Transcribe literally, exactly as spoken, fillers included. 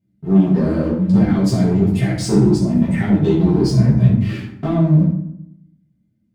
read uh, The Outsiders with Cap Sizzles, like how did they do this kind of thing. Um,